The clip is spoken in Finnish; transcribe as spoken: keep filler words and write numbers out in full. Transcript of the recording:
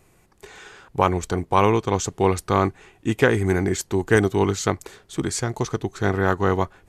Vanhusten palvelutalossa puolestaan ikäihminen istuu keinutuolissa sylissään kosketukseen reagoiva